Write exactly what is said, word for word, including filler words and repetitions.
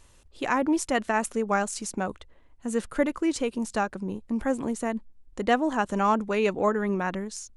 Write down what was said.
He eyed me steadfastly whilst he smoked, as if critically taking stock of me, and presently said, "The devil hath an odd way of ordering matters.